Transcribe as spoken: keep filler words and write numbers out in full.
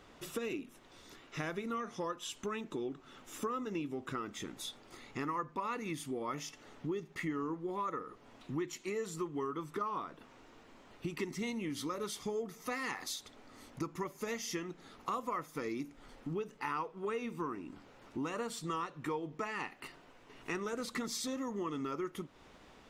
faith, having our hearts sprinkled from an evil conscience, and our bodies washed with pure water, which is the word of God. He continues, let us hold fast the profession of our faith without wavering. Let us not go back. And let us consider one another to